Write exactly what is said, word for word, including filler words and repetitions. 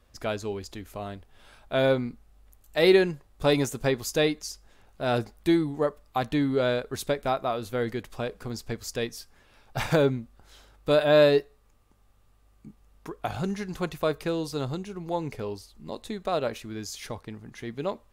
These guys always do fine. Um, Aiden playing as the Papal States. Uh, do rep I do uh, respect that. That was very good to play come as the Papal States. Um, but uh, one hundred twenty-five kills and one hundred one kills. Not too bad actually with his shock infantry, but not